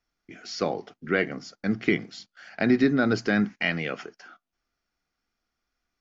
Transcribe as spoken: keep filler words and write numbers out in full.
He has salt, dragons, and kings, and he didn't understand any of it.